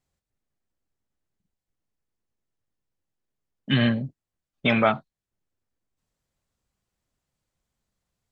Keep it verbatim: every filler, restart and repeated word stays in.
嗯，明白。